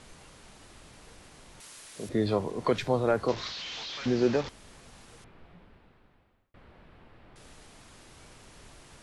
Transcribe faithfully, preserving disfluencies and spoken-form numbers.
Ok, genre, quand tu penses à la Corse, les odeurs?